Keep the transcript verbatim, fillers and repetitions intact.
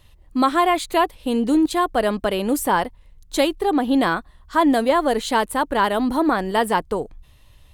महाराष्ट्रात हिंदूंच्या परंपरेनुसार चैत्र महिना हा नव्या वर्षाचा प्रारंभ मानला जातो.